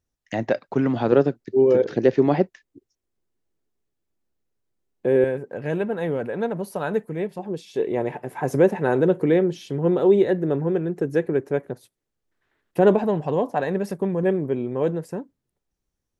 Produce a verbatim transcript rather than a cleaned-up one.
يعني انت كل محاضراتك بت... بتخليها في يوم واحد؟ وغالبا ايوه، لان انا بص انا عندي الكليه بصراحه مش يعني في حاسبات احنا عندنا الكليه مش مهم قوي قد ما مهم ان انت تذاكر التراك نفسه. فانا بحضر المحاضرات على اني بس اكون ملم بالمواد نفسها.